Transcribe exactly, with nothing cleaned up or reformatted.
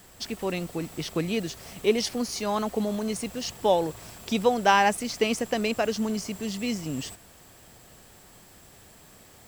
que foram escolhidos, eles funcionam como municípios polo, que vão dar assistência também para os municípios vizinhos.